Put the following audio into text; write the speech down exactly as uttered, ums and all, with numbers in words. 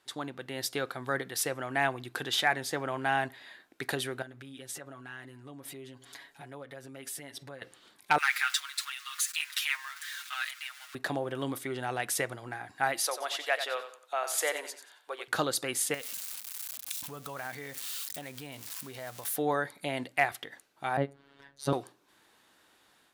twenty, but then still converted to seven oh nine when you could have shot in seven oh nine because you're going to be in seven oh nine in LumaFusion. I know it doesn't make sense, but I like how twenty twenty looks in camera. Uh, and then when we come over to LumaFusion, I like seven oh nine. All right, so, so once you got your uh, settings or your color space set, we'll go down here. And again, we have before and after. All right, so